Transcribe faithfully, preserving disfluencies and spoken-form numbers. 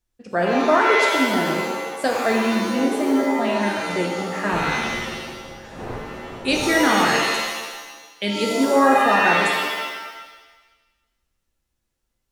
It's right in the garbage can. So, are you using the planner that you have? If you're not, and if you are a flop artist